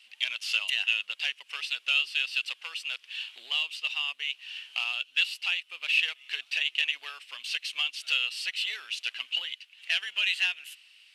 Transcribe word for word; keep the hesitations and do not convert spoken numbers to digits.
in itself. Yeah. The, the type of person that does this, it's a person that loves the hobby. Uh, this type of a ship could take anywhere from six months to six years to complete. Everybody's having